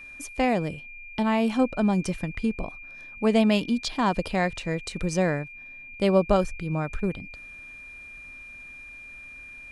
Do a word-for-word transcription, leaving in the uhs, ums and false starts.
fairly, and I hope among different people, where they may each have a character to preserve, they will both be more prudent.